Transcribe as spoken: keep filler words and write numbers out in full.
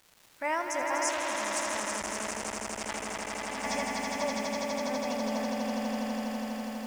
Rounds are also produced by Romania.